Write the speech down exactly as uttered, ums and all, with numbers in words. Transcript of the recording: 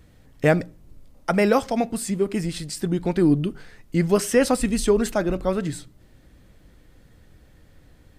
É a, a melhor forma possível que existe de distribuir conteúdo e você só se viciou no Instagram por causa disso.